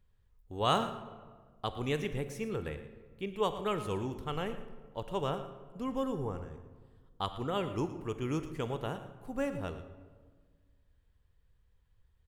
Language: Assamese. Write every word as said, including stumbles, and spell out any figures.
ৱাহ! আপুনি আজি ভেকচিন ল'লে কিন্তু আপোনাৰ জ্বৰো উঠা নাই অথবা দুৰ্বলো হোৱা নাই। আপোনাৰ ৰোগ প্ৰতিৰোধ ক্ষমতা খুবেই ভাল!